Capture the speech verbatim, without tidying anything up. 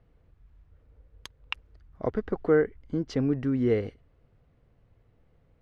Ɔpepa kor nkyɛmu du yɛ